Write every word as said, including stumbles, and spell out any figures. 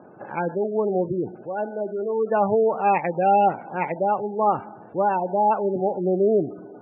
عدو مبين، وأن جنوده أعداء أعداء الله وأعداء المؤمنين.